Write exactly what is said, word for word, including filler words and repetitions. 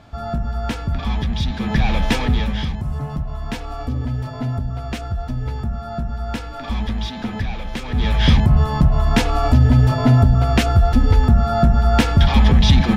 Chico, California. Chico, California. I'm from Chico.